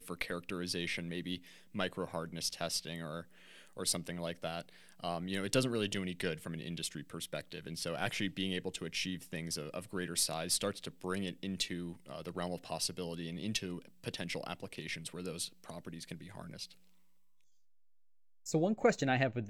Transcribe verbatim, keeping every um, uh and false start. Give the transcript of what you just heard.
for characterization, maybe micro hardness testing or or something like that, um, you know, it doesn't really do any good from an industry perspective. And so actually being able to achieve things of, of greater size starts to bring it into uh, the realm of possibility and into potential applications where those properties can be harnessed. So one question I have with